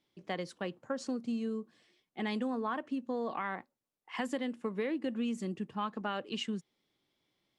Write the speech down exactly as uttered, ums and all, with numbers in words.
that is quite personal to you. And I know a lot of people are hesitant for very good reason to talk about issues